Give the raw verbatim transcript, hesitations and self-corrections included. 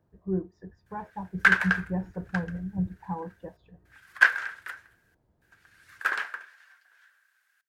groups expressed opposition to Guest's appointment and to Powell's gesture.